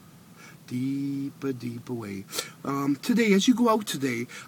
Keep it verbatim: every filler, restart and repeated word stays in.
deeper, deeper way. Um, today, as you go out today,